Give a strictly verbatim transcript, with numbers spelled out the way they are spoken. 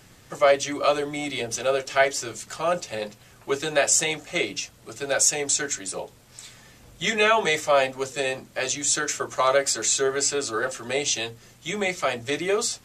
provide you other mediums and other types of content within that same page, within that same search result. You now may find within, as you search for products or services or information, you may find videos,